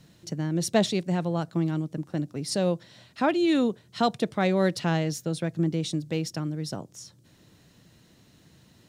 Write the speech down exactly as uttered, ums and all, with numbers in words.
to them, especially if they have a lot going on with them clinically. So how do you help to prioritize those recommendations based on the results?